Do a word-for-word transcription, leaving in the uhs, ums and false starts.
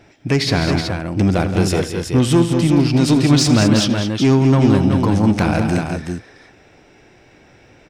Deixaram, Deixaram de me dar prazer. prazer. Nos últimos, nas últimas semanas, eu não ando com vontade